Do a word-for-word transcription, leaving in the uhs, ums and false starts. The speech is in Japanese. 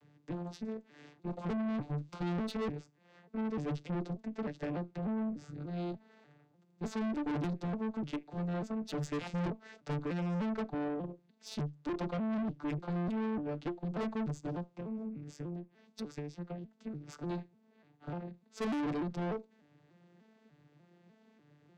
で、責任を取っていただきたいなって思うんですよね。で、そういうところで言うと、僕結構ね、その女性の特有のなんかこう、嫉妬とか憎い感情が結構大好物だなって思うんですよね。女性社会っていうんですかね。はい。そういう意味で言うと、